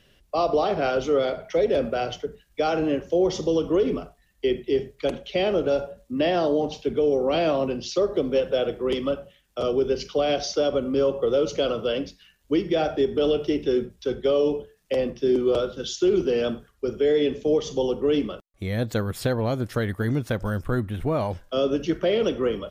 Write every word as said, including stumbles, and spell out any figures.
Bob Lighthizer, our trade ambassador, got an enforceable agreement. If, if Canada now wants to go around and circumvent that agreement uh, with its class seven milk or those kind of things, we've got the ability to, to go and to, uh, to sue them with very enforceable agreement. He adds there were several other trade agreements that were improved as well. Uh, the Japan agreement.